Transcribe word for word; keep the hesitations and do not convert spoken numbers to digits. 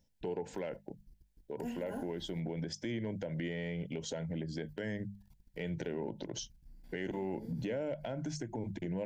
Toro Flaco. Toro Ajá. Flaco es un buen destino, también Los Ángeles de Edén, entre otros. Pero ya antes de continuar